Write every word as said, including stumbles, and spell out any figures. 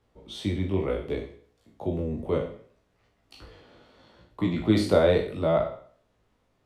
si ridurrebbe comunque. Quindi questa è la